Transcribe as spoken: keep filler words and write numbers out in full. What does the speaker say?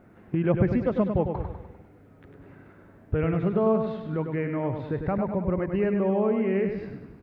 Y los pesitos son pocos. Pero nosotros lo que nos estamos comprometiendo hoy es